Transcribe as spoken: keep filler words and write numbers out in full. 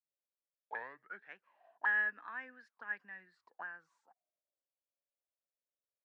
Um, okay. Um, I was diagnosed as